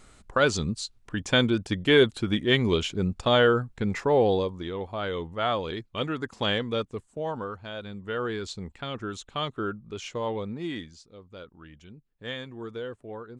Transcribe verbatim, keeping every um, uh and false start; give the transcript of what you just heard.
presence pretended to give to the English entire control of the Ohio Valley under the claim that the former had in various encounters conquered the Shawnees of that region and were therefore